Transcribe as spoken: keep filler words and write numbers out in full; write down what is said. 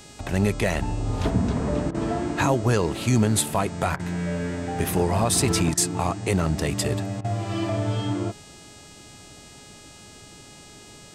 happening again. How will humans fight back before our cities are inundated?